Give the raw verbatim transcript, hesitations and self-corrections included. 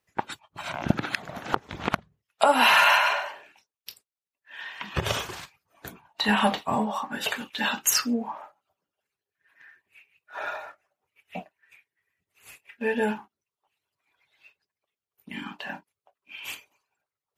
Oh. Der hat auch, aber ich glaube, der hat zu. Blöde. Ja, der.